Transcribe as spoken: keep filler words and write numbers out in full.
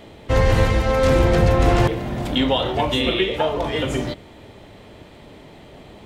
You want the game.